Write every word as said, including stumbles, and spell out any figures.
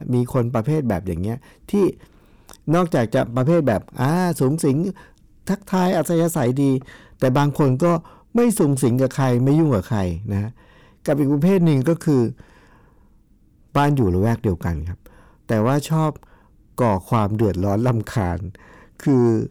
มีคนประเภทแบบอย่างเงี้ยที่นอกจากจะประเภทแบบอ่าสูงสิงทักทายอัธยาศัยดีแต่บางคนก็ไม่สูงสิงกับใครไม่ยุ่งกับใครนะกับอีกประเภทหนึ่งก็คือบ้านอยู่ละแวกเดียวกันครับแต่ว่าชอบก่อความเดือดร้อนรำคาญคือ